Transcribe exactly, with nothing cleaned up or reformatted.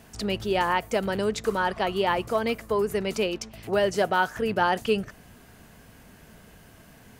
में किया एक्टर मनोज कुमार का ये आइकॉनिक पोज इमिटेट। वेल, जब आखिरी बार किंग